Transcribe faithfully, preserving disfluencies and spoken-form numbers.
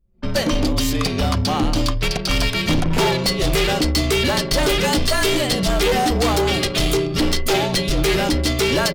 pero siga más. Oye, mira, la charca está llena de agua. Oye, mira, la